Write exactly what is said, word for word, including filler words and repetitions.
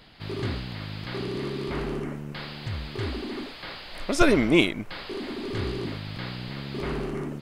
What does that even mean?